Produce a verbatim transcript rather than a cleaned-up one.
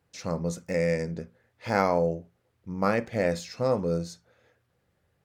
traumas and how my past traumas